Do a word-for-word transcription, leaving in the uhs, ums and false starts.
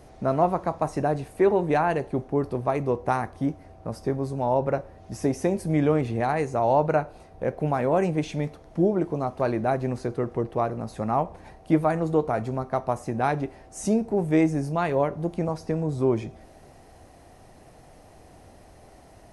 Na nova capacidade ferroviária que o Porto vai dotar aqui, nós temos uma obra de seiscentos milhões de reais, a obra é, com maior investimento público na atualidade no setor portuário nacional, que vai nos dotar de uma capacidade cinco vezes maior do que nós temos hoje.